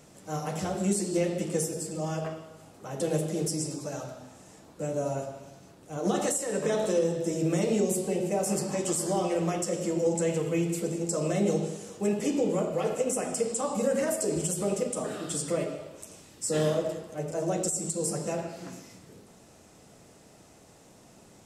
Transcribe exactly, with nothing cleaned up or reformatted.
Uh, I can't use it yet because it's not, I don't have P M Cs in the cloud. But uh, uh, like I said about the, the manuals being thousands of pages long, and it might take you all day to read through the Intel manual, when people write, write things like TipTop, you don't have to, you just run TipTop, which is great. So I, I like to see tools like that.